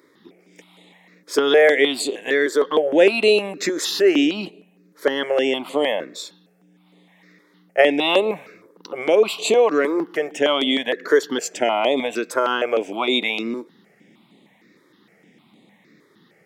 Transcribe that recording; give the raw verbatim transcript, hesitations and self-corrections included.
So there is there's a waiting to see family and friends. And then most children can tell you that Christmas time is a time of waiting